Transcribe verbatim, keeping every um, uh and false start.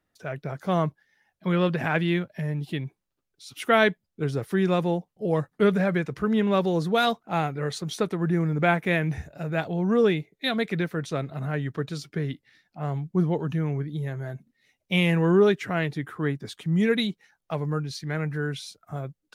stack dot com. And we love to have you, and you can subscribe. There's a free level, or we love to have you at the premium level as well. Uh, there are some stuff that we're doing in the back end uh, that will really, you know, make a difference on, on how you participate um, with what we're doing with E M N. And we're really trying to create this community of emergency managers uh,